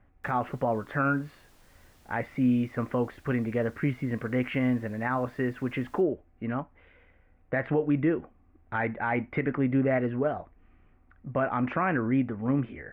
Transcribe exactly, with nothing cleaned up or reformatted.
college football returns. I see some folks putting together preseason predictions and analysis, which is cool, you know. That's what we do. I, I typically do that as well. But I'm trying to read the room here.